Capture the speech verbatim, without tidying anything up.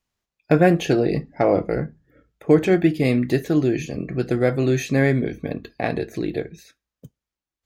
Eventually, however, Porter became disillusioned with the revolutionary movement and its leaders.